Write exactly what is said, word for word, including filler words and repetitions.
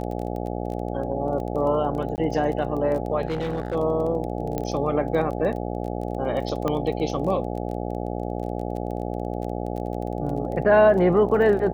আহ, তো আমরা যদি যাই তাহলে কয়দিনের মতো সময় লাগবে হাতে? আহ, এক সপ্তাহের মধ্যে কি সম্ভব? উম, এটা নির্ভর করে যে